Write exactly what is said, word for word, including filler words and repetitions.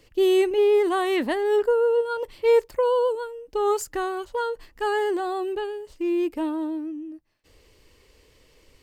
Kimilai velgulan itroan toskahlav kai lambesigan.